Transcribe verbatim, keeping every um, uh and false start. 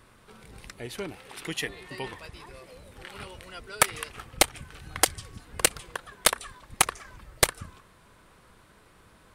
Ahí suena, escuchen un poco. Uno, uno aplaude y otro.